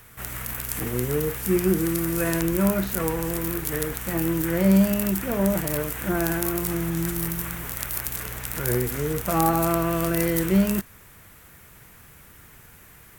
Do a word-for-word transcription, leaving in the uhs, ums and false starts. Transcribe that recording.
If you and your soldiers can drink your health round, for if all living